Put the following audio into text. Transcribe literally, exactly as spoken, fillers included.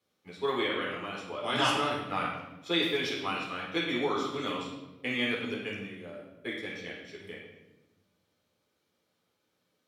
What are we at right now? Minus what? Minus nine. Nine. So you finish at minus nine. Could be worse. Who knows? And you end up in the, in the uh, Big Ten championship game.